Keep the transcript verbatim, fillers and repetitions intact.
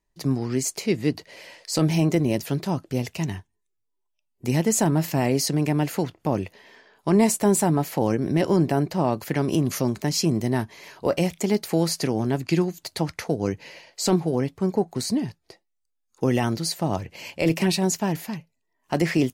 ett moriskt huvud som hängde ned från takbjälkarna. Det hade samma färg som en gammal fotboll och nästan samma form med undantag för de insjunkna kinderna och ett eller två strån av grovt torrt hår som håret på en kokosnöt. Orlandos far, eller kanske hans farfar, hade skilt